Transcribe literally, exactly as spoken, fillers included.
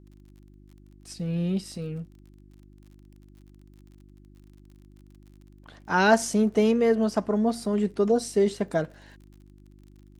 Sim, sim. Ah, sim, tem mesmo essa promoção de toda sexta, cara.